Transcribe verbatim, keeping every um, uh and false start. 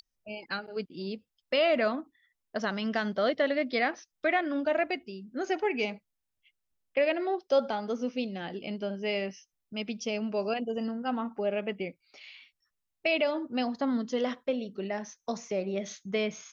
eh, I'm with Eve, pero, o sea, me encantó y todo lo que quieras, pero nunca repetí. No sé por qué. Creo que no me gustó tanto su final, entonces me piché un poco, entonces nunca más pude repetir. Pero me gustan mucho las películas o series de